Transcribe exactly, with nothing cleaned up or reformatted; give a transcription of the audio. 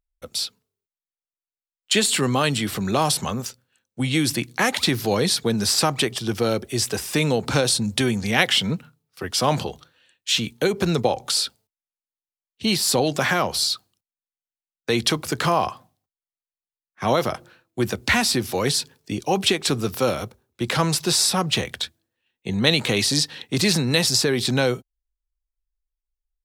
Just to remind you from last month, we use the active voice when the subject of the verb is the thing or person doing the action. For example, she opened the box. He sold the house. They took the car. However, with the passive voice, the object of the verb becomes the subject. In many cases, it isn't necessary to know